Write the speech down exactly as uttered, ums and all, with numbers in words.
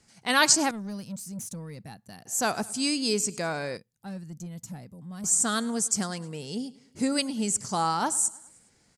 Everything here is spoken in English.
And I actually have a really interesting story about that. So a few years ago, over the dinner table, my son was telling me who in his class